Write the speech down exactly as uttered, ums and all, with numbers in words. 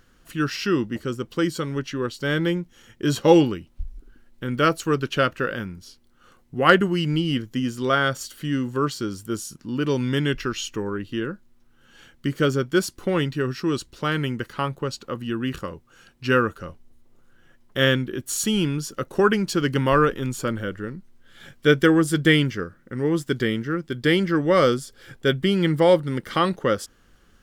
your shoe, because the place on which you are standing is holy. And that's where the chapter ends. Why do we need these last few verses, this little miniature story here? Because at this point, Yehoshua is planning the conquest of Jericho, Jericho. And it seems, according to the Gemara in Sanhedrin, that there was a danger. And what was the danger? The danger was that being involved in the conquest